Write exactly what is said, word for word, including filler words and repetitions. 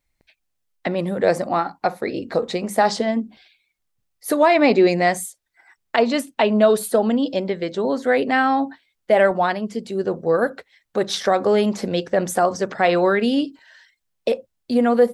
I mean, who doesn't want a free coaching session? So why am I doing this? I just, I know so many individuals right now that are wanting to do the work, but struggling to make themselves a priority. It, you know, the,